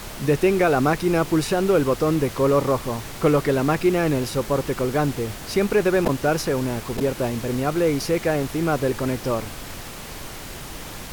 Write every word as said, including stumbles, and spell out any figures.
Detenga la máquina pulsando el botón de color rojo. Coloque la máquina en el soporte colgante. Siempre debe montarse una cubierta impermeable y seca encima del conector.